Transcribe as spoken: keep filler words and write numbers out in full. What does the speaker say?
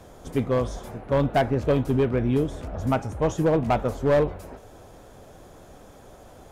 It's because the contact is going to be reduced as much as possible, but as well